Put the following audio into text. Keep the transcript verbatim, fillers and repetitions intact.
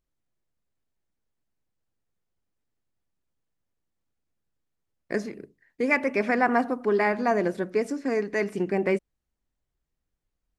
Es- Fíjate que fue la más popular, la de los tropiezos, fue el del cincuenta y